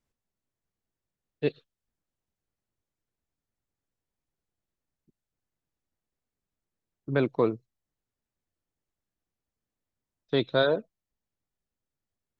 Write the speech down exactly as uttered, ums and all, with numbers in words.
ए- बिल्कुल। ठीक है।